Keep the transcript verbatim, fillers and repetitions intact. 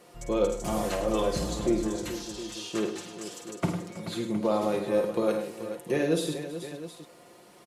But I don't know, I look like some speakers and shit that you can buy like that. But yeah, this is.